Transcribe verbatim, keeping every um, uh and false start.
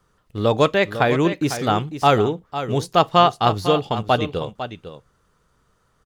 লগতে খাইৰুল ইছলাম আৰু মুস্তাফা আফজল সম্পাদিত